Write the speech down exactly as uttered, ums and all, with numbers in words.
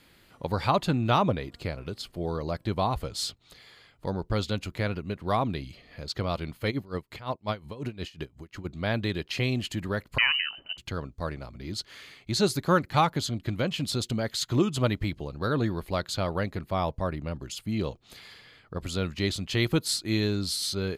over how to nominate candidates for elective office. Former presidential candidate Mitt Romney has come out in favor of Count My Vote initiative, which would mandate a change to direct primary to determine party nominees. He says the current caucus and convention system excludes many people and rarely reflects how rank-and-file party members feel. Representative Jason Chaffetz is uh,